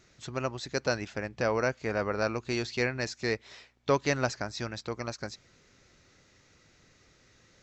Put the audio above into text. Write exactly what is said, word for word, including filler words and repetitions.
consumen la música tan diferente ahora que la verdad lo que ellos quieren es que toquen las canciones, toquen las canciones.